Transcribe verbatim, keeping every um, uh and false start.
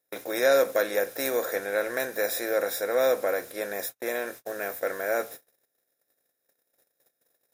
El cuidado paliativo generalmente ha sido reservado para quienes tienen una enfermedad.